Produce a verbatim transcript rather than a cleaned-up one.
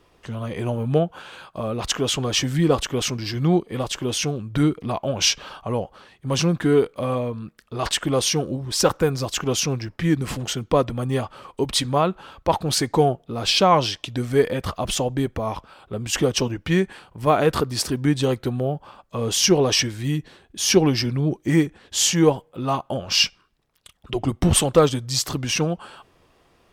Il y en a énormément. Euh, l'articulation de la cheville, l'articulation du genou et l'articulation de la hanche. Alors, imaginons que euh, l'articulation ou certaines articulations du pied ne fonctionnent pas de manière optimale. Par conséquent, la charge qui devait être absorbée par la musculature du pied va être distribuée directement euh, sur la cheville, sur le genou et sur la hanche. Donc, le pourcentage de distribution